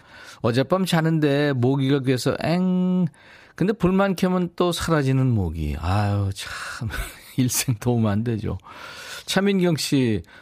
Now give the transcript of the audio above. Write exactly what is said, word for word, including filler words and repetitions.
어젯밤 자는데 모기가 귀에서 엥. 근데 불만 켜면 또 사라지는 모기. 아유 참 일생 도움 안 되죠. 차민경 씨,